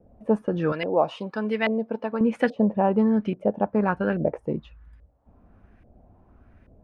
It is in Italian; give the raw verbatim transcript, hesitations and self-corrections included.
In questa stagione Washington divenne protagonista centrale di una notizia trapelata dal backstage.